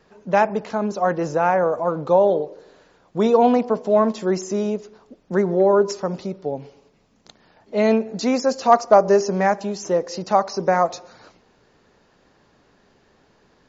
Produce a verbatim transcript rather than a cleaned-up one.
That becomes our desire, our goal. We only perform to receive rewards from people. And Jesus talks about this in Matthew six. He talks about